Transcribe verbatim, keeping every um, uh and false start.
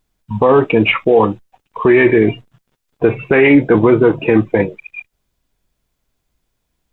Burke and Schwartz created the Save the Wizard campaign.